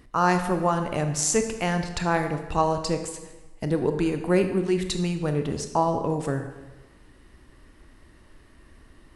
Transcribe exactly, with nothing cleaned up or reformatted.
I, for one, am sick and tired of politics, and it will be a great relief to me when it is all over.